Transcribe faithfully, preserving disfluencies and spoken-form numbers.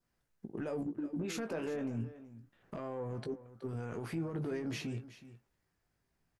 لا وفي شوية أغاني. اه، وفي برضه امشي.